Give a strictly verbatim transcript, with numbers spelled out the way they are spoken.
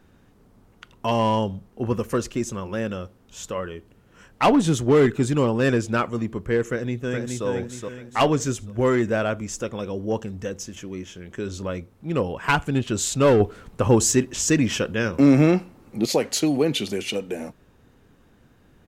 Um, well, the first case in Atlanta started. I was just worried because, you know, Atlanta is not really prepared for anything. For anything so, anything, so anything, I was just so. worried that I'd be stuck in like a Walking Dead situation because, like, you know, half an inch of snow, the whole city, city shut down. Mm-hmm. It's like two inches they're shut down.